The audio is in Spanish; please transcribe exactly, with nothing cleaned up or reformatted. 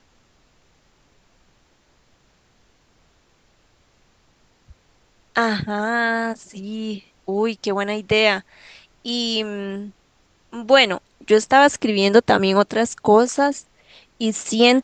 Ajá, sí. Uy, qué buena idea. Y mm, bueno, yo estaba escribiendo también otras cosas y siento